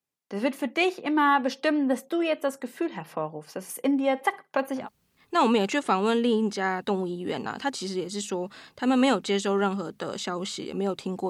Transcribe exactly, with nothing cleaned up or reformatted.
Das wird für dich immer bestimmen, dass du jetzt das Gefühl hervorrufst, dass es in dir zack plötzlich。那我们也去访问另一家动物医院啊，他其实也是说他们没有接收任何的消息，也没有听过